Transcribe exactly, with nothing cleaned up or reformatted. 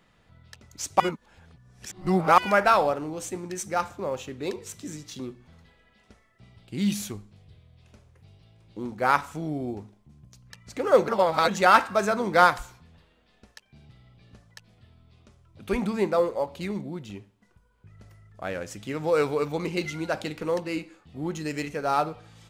No garfo mais da hora. Não gostei muito desse garfo, não. Achei bem esquisitinho. Que isso? Um garfo... Isso aqui não é um garfo, é um raio de arte baseado num garfo. Eu tô em dúvida em dar um ok e um good. Aí, ó. Esse aqui eu vou, eu, vou, eu vou me redimir daquele que eu não dei good. Deveria ter dado.